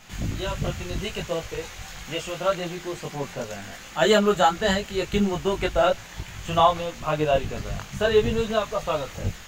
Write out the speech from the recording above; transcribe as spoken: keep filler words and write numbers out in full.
यह प्रतिनिधि के तौर पे यशोधरा देवी को सपोर्ट कर रहे हैं। आइए हम लोग जानते हैं कि ये किन मुद्दों के तहत चुनाव में भागीदारी कर रहे हैं। सर, एबी न्यूज़ में आपका स्वागत है।